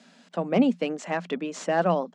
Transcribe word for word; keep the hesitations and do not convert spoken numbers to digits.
so many things have to be settled.